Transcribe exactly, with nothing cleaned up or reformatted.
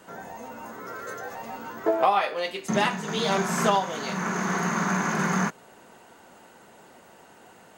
Alright, when it gets back to me, I'm solving it.